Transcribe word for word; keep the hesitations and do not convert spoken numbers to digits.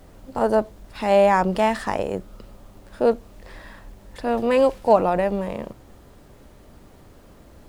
เราจะพยายามแก้ไขคือเธอไม่โกรธเราได้ไหม